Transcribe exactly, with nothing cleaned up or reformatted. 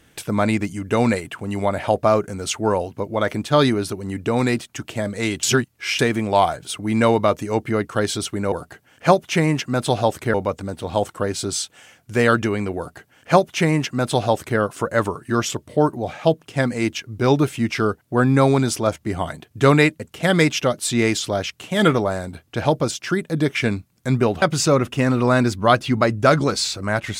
to the money that you donate when you want to help out in this world. But what I can tell you is that when you donate to CAMH, you're saving lives. We know about the opioid crisis. We know work. Help change mental health care about the mental health crisis. They are doing the work. Help change mental health care forever. Your support will help CAMH build a future where no one is left behind. Donate at camh.ca slash Canadaland to help us treat addiction and build. Episode of Canadaland is brought to you by Douglas, a mattress